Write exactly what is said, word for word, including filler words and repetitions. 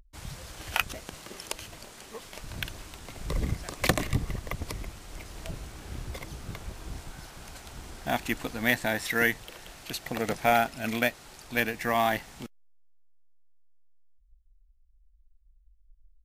After you put the metho through, just pull it apart and let let it dry.